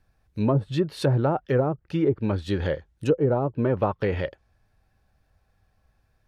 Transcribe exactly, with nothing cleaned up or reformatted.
مسجد سہلہ عراق کی ایک مسجد ہے جو عراق میں واقع ہے۔